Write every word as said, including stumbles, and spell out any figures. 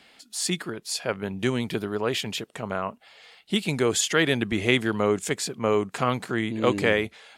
secrets have been doing to the relationship come out, he can go straight into behavior mode, fix-it mode, concrete, mm. okay,